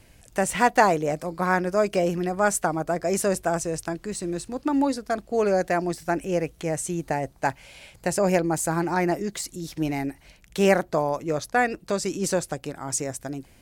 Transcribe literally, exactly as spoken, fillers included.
tässä hätäili, että onkohan nyt oikea ihminen vastaamaan, aika isoista asioista on kysymys, mutta mä muistutan kuulijoita ja muistutan Eerikkiä siitä, että tässä ohjelmassahan aina yksi ihminen kertoo jostain tosi isostakin asiasta. Niin